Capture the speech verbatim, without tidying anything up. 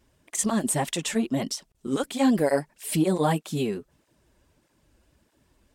Six months after treatment. Look younger, feel like you.